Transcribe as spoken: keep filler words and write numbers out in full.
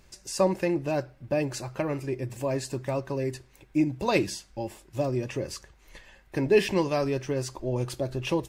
something that banks are currently advised to calculate in place of value at risk. Conditional value at risk or expected short